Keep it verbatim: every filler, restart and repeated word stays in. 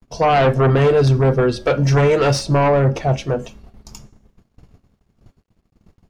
Clive remain as rivers but drain a smaller catchment.